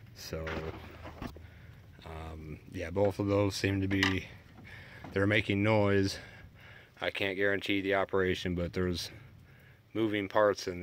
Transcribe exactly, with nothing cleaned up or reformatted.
So um, yeah, both of those seem to be, they're making noise. I can't guarantee the operation, but there's moving parts in